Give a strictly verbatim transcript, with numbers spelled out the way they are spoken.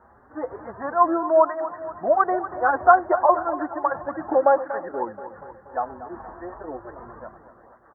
Ve ejderi alıyor No Name. No Name yani sanki az önceki maçtaki Comanche gibi oynuyor. Yalnız bir şeyler olacak.